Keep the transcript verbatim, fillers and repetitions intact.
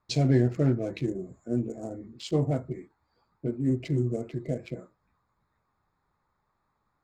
having a friend like you, and I'm so happy that you two got to catch up.